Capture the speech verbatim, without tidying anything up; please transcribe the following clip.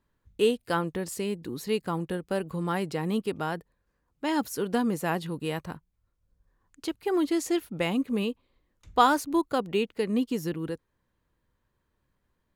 ایک کاؤنٹر سے دوسرے کاؤنٹر پر گھمائے جانے کے بعد میں افسردہ مزاج ہو گیا تھا جبکہ مجھے صرف بینک میں پاس بک اپ ڈیٹ کرنے کی ضرورت